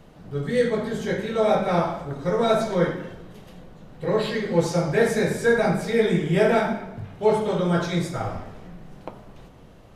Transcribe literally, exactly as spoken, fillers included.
Do dvije i po tisuće kilovata u Hrvatskoj troši osamdeset sedam zarez jedan posto domaćinstava.